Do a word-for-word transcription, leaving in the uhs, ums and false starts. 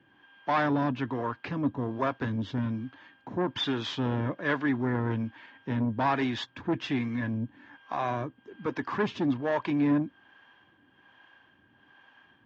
biological or chemical weapons and corpses uh, everywhere and, and bodies twitching. And uh, but the Christians walking in